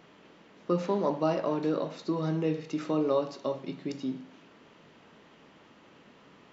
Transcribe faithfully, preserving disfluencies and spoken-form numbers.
perform A buy order of two hundred fifty four lots of equity